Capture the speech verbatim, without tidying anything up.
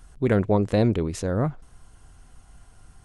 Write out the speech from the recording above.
We don't want them, do we, Sarah?